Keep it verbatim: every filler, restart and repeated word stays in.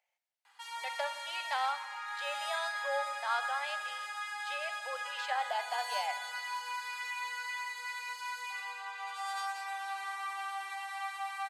नटंकी ना जेलियांगरोंग नागाएं दी जेब बोली शा लैता गया है।